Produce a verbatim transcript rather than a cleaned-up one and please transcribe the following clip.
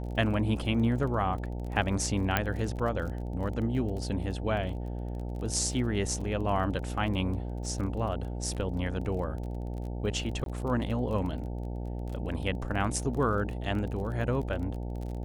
And when he came near the rock, having seen neither his brother nor the mules in his way, was seriously alarmed at finding some blood spilled near the door, which he took for an ill omen. But when he had pronounced the word and the door had opened,